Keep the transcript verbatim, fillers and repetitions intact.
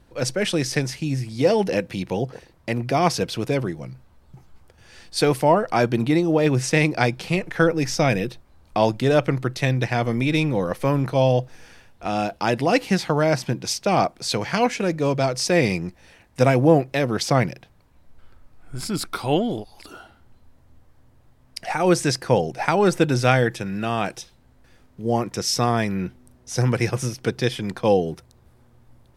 especially since he's yelled at people and gossips with everyone. So far, I've been getting away with saying I can't currently sign it. I'll get up and pretend to have a meeting or a phone call. Uh, I'd like his harassment to stop, so how should I go about saying that I won't ever sign it? This is cold. How is this cold? How is the desire to not want to sign somebody else's petition cold?